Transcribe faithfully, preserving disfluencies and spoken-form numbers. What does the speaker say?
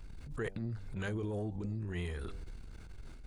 Britain, Noble Alban Rears.